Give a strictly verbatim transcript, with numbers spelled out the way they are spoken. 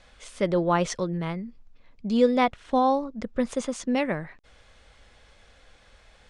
said the wise old man. "Do you let fall the princess's mirror?"